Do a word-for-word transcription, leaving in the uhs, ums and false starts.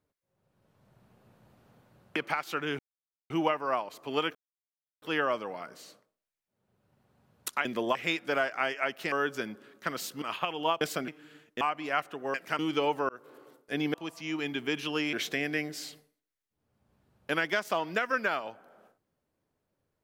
Be a pastor to whoever else, politically or otherwise. And the hate that I, I, I can't words and kind of huddle up in the lobby afterward, kind of smooth over any with you individually, understandings. And I guess I'll never know